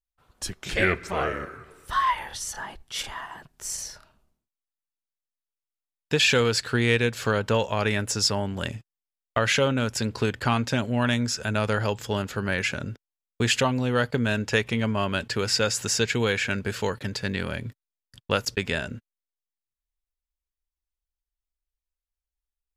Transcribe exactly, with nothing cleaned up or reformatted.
to Campfire Fireside Chats. This show is created for adult audiences only. Our show notes include content warnings and other helpful information. We strongly recommend taking a moment to assess the situation before continuing. Let's begin.